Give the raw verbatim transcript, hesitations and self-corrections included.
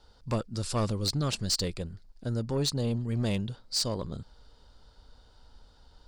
But the father was not mistaken, and the boy's name remained Solomon.